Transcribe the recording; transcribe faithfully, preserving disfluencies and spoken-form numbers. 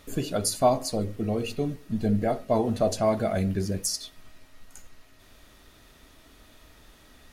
Häufig als Fahrzeugbeleuchtung und im Bergbau unter Tage eingesetzt.